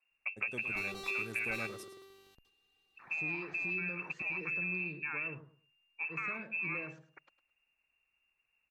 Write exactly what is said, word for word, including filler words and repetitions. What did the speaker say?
Exacto, pero tienes toda la razón. Sí, sí, no, sí, está muy... Wow. Esa y las